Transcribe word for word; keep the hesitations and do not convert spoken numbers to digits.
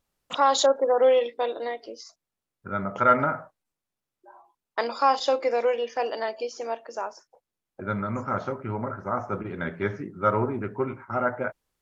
النخاع الشوكي ضروري للفعل الانعكاسي. إذا نقرأ لنا النخاع الشوكي ضروري للفعل الانعكاسي مركز عصبي. إذا النخاع الشوكي هو مركز عصبي انعكاسي ضروري لكل حركة